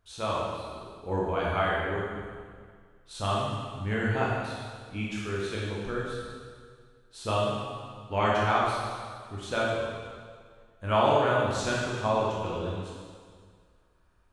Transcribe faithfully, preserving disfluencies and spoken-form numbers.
subs, or by hired workmen. Some, mere huts, each for a single person. Some, large houses for several. And all around the central college buildings